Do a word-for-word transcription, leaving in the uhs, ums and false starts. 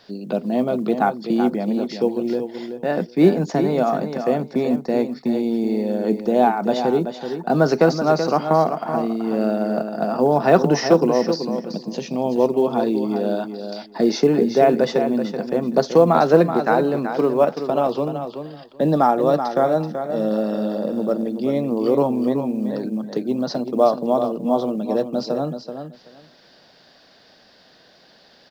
البرنامج بيتعب فيه، بيعمل لك شغل آه، في إنسانية، اه انت فاهم، في إنتاج، في آه، إبداع بشري. أما الذكاء الاصطناعي الصراحة هي آه، هو هياخد الشغل، اه بس ما تنساش إن هو برضه هي آه، هيشيل الإبداع البشري منه، انت فاهم. بس هو مع ذلك بيتعلم طول الوقت، فأنا أظن إن مع الوقت فعلا آه، المبرمجين وغيرهم من المنتجين مثلا في بعض في معظم معظم المجالات مثلا